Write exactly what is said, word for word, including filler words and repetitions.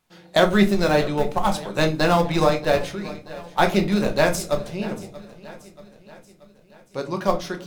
everything that I do will prosper. Then, then I'll be like that tree. I can do that. That's obtainable. But look how tricky